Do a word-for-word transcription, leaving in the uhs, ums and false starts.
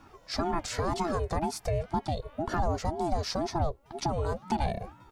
সম্রাট শাহজাহান তার স্ত্রীর প্রতি ভালোবাসা নিয়ে সংসারে জন্ম দিলেন।